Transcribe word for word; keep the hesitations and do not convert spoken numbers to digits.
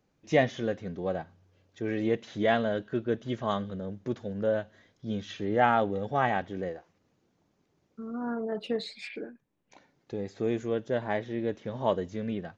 见识了挺多的，就是也体验了各个地方可能不同的饮食呀、文化呀之类的。啊，那确实是。对，所以说这还是一个挺好的经历的。